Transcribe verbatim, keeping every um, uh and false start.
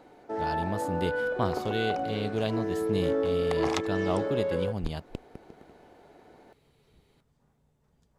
がありますんで、まあ、それ、えー、ぐらいのですね、えー、時間が遅れて日本にやって